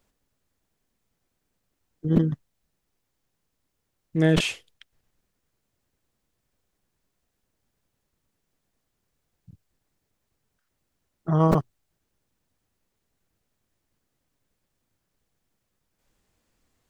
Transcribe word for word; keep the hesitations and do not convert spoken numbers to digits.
مم. ماشي. اه.